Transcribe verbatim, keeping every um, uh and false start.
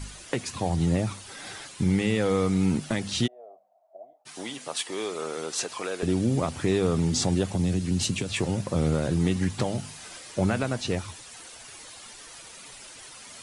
extraordinaire, mais euh, inquiet. Oui, parce que euh, cette relève, elle est où? Après, euh, sans dire qu'on hérite d'une situation, euh, elle met du temps. On a de la matière.